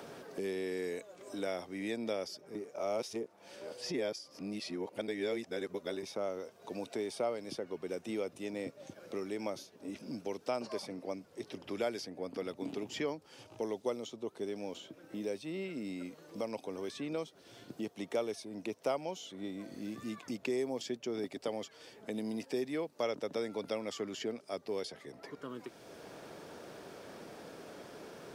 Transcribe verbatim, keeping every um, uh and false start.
Eh, las viviendas eh, hace y buscando ayudar y darle esa, como ustedes saben, esa cooperativa tiene problemas importantes en cuanto, estructurales en cuanto a la construcción, por lo cual nosotros queremos ir allí y vernos con los vecinos y explicarles en qué estamos y, y, y qué hemos hecho desde que estamos en el ministerio para tratar de encontrar una solución a toda esa gente. Justamente.